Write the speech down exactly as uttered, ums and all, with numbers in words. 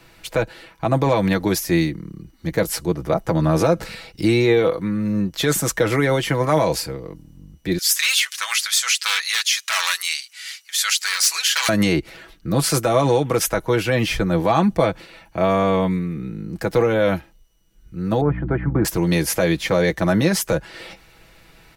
что она была у меня гостьей, мне кажется, года два тому назад, и, честно скажу, я очень волновался перед встречей, потому что все, что я читал о ней, и все, что я слышал о ней, ну, создавало образ такой женщины-вампа, э, которая, ну, в общем-то, очень быстро умеет ставить человека на место.